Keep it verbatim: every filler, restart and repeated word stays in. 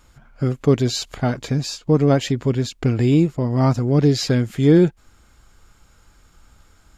of Buddhist practice? What do actually Buddhists believe, or rather what is their view?